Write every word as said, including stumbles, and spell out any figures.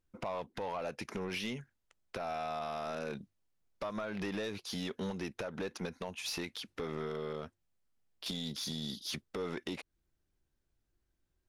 par rapport à la technologie, t'as pas mal d'élèves qui ont des tablettes maintenant, tu sais, qui peuvent, qui, qui, qui peuvent écrire